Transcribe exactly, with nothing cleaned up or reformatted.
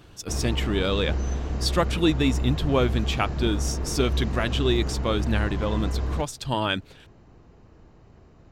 a century earlier. Structurally, these interwoven chapters serve to gradually expose narrative elements across time